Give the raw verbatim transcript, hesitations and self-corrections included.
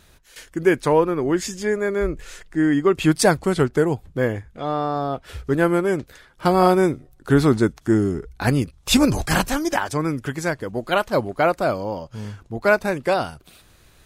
근데 저는 올 시즌에는 그 이걸 비웃지 않고요, 절대로. 네. 아, 왜냐면은 하나는 그래서 이제 그 아니 팀은 못 갈아탑니다. 저는 그렇게 생각해요. 못 갈아타요, 못 갈아타요. 음. 못 갈아타니까